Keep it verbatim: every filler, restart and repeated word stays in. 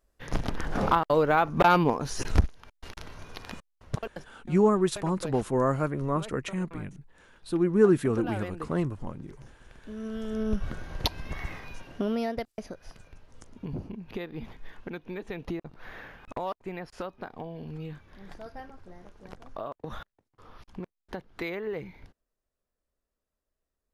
Ahora vamos. You are responsible for our having lost our champion, so we really feel that we have a claim upon you. Mm, un millón de pesos. Qué bien. Bueno, tiene sentido. Oh, tiene sótano. Oh, mira. Un sótano, claro, claro. Oh, mira esta tele.